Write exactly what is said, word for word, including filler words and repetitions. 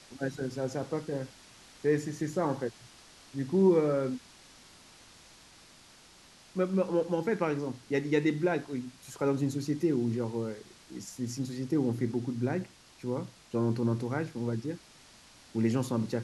Ouais, ça, ça, ça a pas fait. C'est c'est- c'est ça, en fait. Du coup, euh, mais, mais- mais en fait, par exemple, il y a, il y a des blagues. Oui, tu seras dans une société où, genre, euh, c'est c'est une société où on fait beaucoup de blagues, tu vois, genre dans ton entourage, on va dire, où les gens sont habitués à